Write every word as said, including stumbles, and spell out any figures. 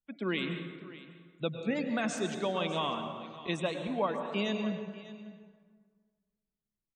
Three, the big message going on is that you are in